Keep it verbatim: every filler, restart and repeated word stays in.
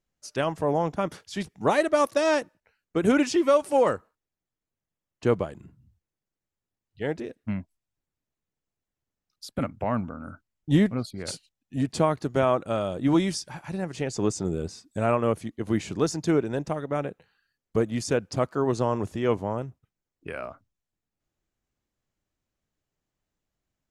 down for a long time. She's right about that. But who did she vote for? Joe Biden. Guarantee it. Hmm. It's been a barn burner. You, what else you got? You talked about uh, you. Well, you. I didn't have a chance to listen to this, and I don't know if you if we should listen to it and then talk about it. But you said Tucker was on with Theo Vaughn. Yeah.